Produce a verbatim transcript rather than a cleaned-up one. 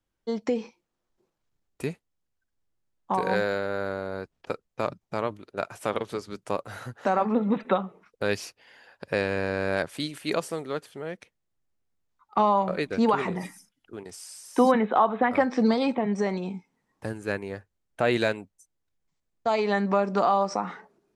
الت. ت ت اه. آه، ت ت طرب لا طرابلس بالطاء. طرابلس بالطه. ماشي. آه، في في اصلا دلوقتي في دماغك؟ اه ايه ده؟ في واحدة. تونس تونس. تونس، اه بس انا اه، كانت في دماغي تنزانيا. تنزانيا. تايلاند. تايلاند برضو، اه صح.